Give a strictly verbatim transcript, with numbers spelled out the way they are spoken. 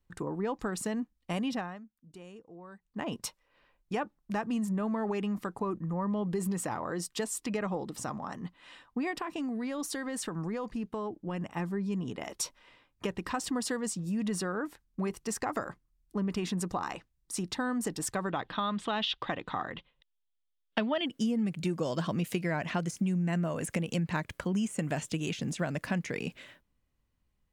to a real person anytime, day or night. Yep, that means no more waiting for, quote, normal business hours just to get a hold of someone. We are talking real service from real people whenever you need it. Get the customer service you deserve with Discover. Limitations apply. See terms at discover.com slash credit card. I wanted Ian McDougall to help me figure out how this new memo is going to impact police investigations around the country.